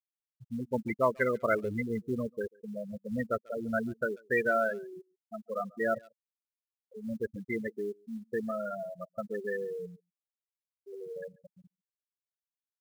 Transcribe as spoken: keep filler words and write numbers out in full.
muy complicado, creo, para el dos mil veintiuno, pues como me comentas, hay una lista de espera y están por ampliar. Realmente se entiende que es un tema bastante de, de